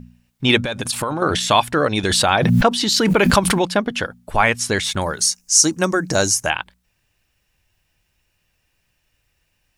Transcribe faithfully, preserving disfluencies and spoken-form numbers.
Need a bed that's firmer or softer on either side? Helps you sleep at a comfortable temperature. Quiets their snores. Sleep Number does that.